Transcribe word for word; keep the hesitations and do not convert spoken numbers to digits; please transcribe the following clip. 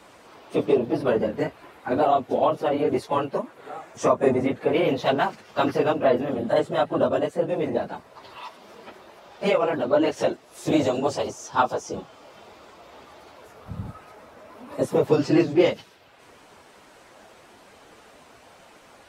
Fifty rupees बढ़ जाते हैं। अगर आपको और चाहिए डिस्काउंट तो शॉप पे विजिट करिए, इंशाल्लाह कम से कम प्राइस में मिलता है। इसमें आपको डबल एक्सएल भी मिल जाता। ये वाला double XL free jumbo size half अस्सी, इसमें फुल स्लीव्स भी है।